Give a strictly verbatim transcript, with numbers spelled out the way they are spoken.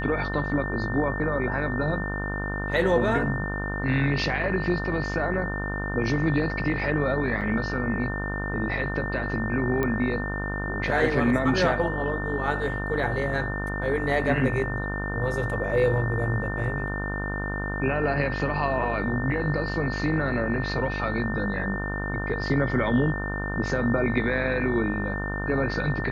تروح اخطف لك اسبوع كده ولا حاجه في دهب. حلوه بقى. وبجد مش عارف يا اسطى، بس انا بشوف فيديوهات كتير حلوه قوي، يعني مثلا ايه الحته بتاعت البلو هول ديت، ومش عارف ايوه انا اصحابي الممشى. راحوها برضه وقعدوا يحكوا لي عليها، قالوا ان هي جامده مم. جدا، مناظر طبيعيه برضه جامده، فاهم. لا لا، هي بصراحه بجد اصلا سينا انا نفسي اروحها جدا يعني. الك- سينا في العموم بسبب بقى الجبال والجبل سانت